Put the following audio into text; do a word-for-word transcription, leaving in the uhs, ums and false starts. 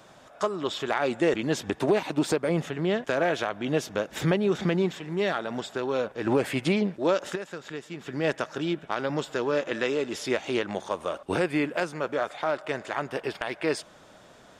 قلص في العائدات بنسبة واحد وسبعين بالمئة، تراجع بنسبة ثمانية وثمانين بالمئة على مستوى الوافدين وثلاثة وثلاثين بالمئة تقريب على مستوى الليالي السياحية المخضرة. وهذه الأزمة بعد حال كانت عندها انعكاس